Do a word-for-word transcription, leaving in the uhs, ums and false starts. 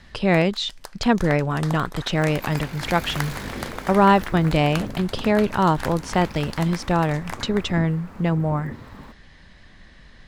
carriage, a temporary one, not the chariot under construction, arrived one day and carried off old Sedley and his daughter to return no more.